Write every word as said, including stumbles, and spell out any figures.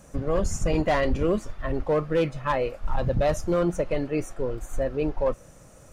Ambrose, Saint Andrews and Coatbridge High are the best known secondary schools serving Coatbridge.